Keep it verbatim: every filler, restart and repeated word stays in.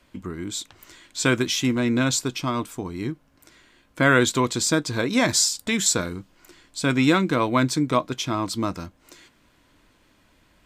Hebrews, so that she may nurse the child for you? Pharaoh's daughter said to her, Yes, do so. So the young girl went and got the child's mother.